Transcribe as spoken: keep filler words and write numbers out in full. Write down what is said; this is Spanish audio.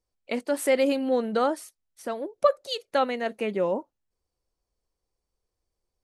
Estos seres inmundos son un poquito menor que yo.